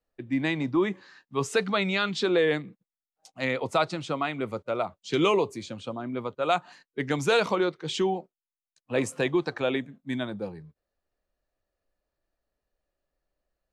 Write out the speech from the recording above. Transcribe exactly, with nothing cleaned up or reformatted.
דיני נידוי, ועוסק בעניין של אה, הוצאת שם שמיים לבטלה, שלא להוציא שם שמיים לבטלה, וגם זה יכול להיות קשור להסתייגות הכללית מן הנדרים.